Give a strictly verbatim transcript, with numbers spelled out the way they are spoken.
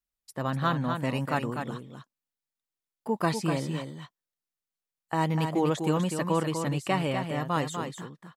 Stavan Hannoverin kaduilla. Kuka siellä? Ääneni kuulosti omissa korvissani käheältä ja vaisuisulta.